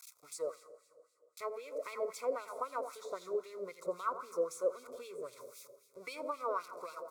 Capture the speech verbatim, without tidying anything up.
So. Serviert einen Teller voller frischer Nudeln mit Tomatensauce und Käse. Bevo no acqua.